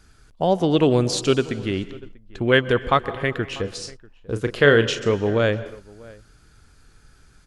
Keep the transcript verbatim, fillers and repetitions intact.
All the little ones stood at the gate to wave their pocket handkerchiefs as the carriage drove away.